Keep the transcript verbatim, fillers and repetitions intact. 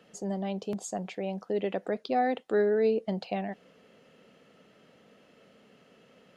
in the nineteenth century included a brickyard, brewery, and tannery.